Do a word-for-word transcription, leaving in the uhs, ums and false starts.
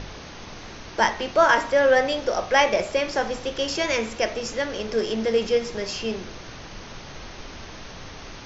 But people are still learning to apply that same sophistication and skepticism into intelligence machines.